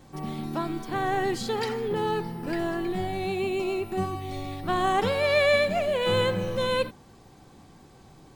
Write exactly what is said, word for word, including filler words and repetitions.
Van het huiselijke leven waarin